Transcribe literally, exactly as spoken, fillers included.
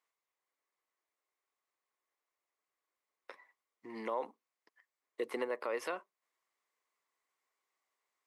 No. ¿Ya tienes la cabeza?